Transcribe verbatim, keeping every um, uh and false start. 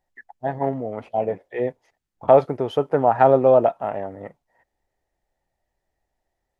معاهم ومش عارف ايه. خلاص كنت وصلت لمرحلة اللي هو لأ يعني.